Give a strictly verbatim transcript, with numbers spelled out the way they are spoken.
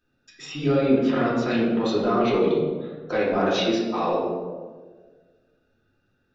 Siajn francajn posedaĵojn kaj marŝis al